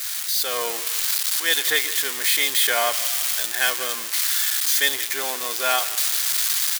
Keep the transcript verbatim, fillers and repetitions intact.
So we had to take it to a machine shop and have them finish drilling those out and